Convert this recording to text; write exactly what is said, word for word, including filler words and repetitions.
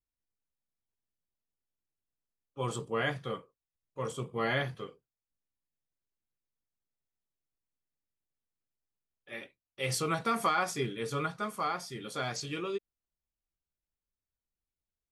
Por supuesto, por supuesto. Eh, eso no es tan fácil, eso no es tan fácil. O sea, eso yo lo digo.